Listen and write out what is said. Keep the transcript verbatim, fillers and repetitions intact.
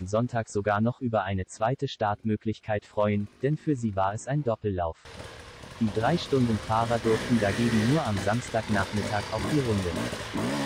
Sonntag sogar noch über eine zweite Startmöglichkeit freuen, denn für sie war es ein Doppellauf. Die Drei-Stunden-Fahrer durften dagegen nur am Samstagnachmittag auf die Runde.